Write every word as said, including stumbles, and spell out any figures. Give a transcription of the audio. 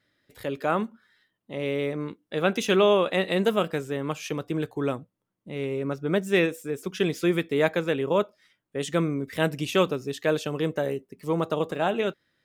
את חלקם. הבנתי שלא, אין, אין דבר כזה, משהו שמתאים לכולם. אז באמת זה, זה סוג של ניסוי וטעייה כזה לראות, ויש גם מבחינת גישות, אז יש כאלה שאומרים, תקבעו מטרות ריאליות,